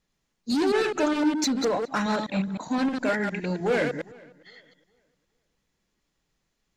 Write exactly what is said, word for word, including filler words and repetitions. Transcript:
You're going to go out and conquer the world.